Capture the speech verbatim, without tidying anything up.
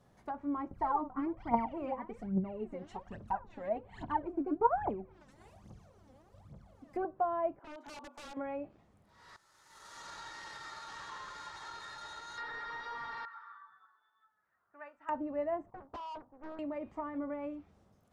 But from myself and Claire here at this amazing chocolate factory, um, it's a goodbye. Goodbye, Coldharbour Primary. Great to have you with us. Goodbye, Greenway Primary.